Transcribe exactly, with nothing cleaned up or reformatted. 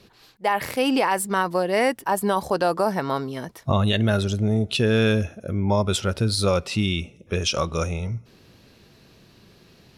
در خیلی از موارد از ناخودآگاه ما میاد. آه یعنی منظورت اینه که ما به صورت ذاتی بهش آگاهیم؟